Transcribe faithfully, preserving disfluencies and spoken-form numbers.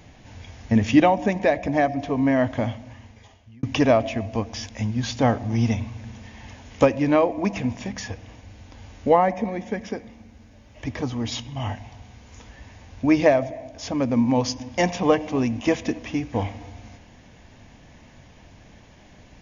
And if you don't think that can happen to America, you get out your books and you start reading. But you know, we can fix it. Why can we fix it? Because we're smart. We have some of the most intellectually gifted people